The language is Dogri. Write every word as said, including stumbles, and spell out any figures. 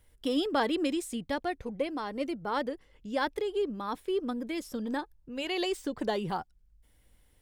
केईं बारी मेरी सीटा पर ठुड्डे मारने दे बाद यात्री गी माफी मंगदे सुनना मेरे लेई सुखदाई हा।